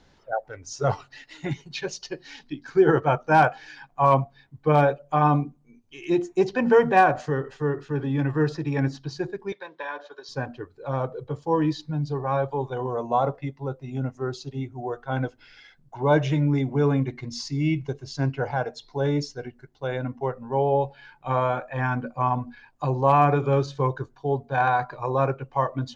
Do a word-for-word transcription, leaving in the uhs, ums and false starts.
happens. So just to be clear about that. Um, but um, it's it's been very bad for, for, for the university, and it's specifically been bad for the center. Uh, before Eastman's arrival, there were a lot of people at the university who were kind of grudgingly willing to concede that the center had its place, that it could play an important role. Uh, and um, a lot of those folk have pulled back. A lot of departments